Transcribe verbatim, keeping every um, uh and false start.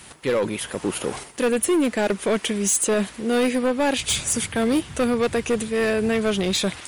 Pierogi z kapustą. Tradycyjnie karp, oczywiście. No i chyba barszcz z uszkami. To chyba takie dwie najważniejsze.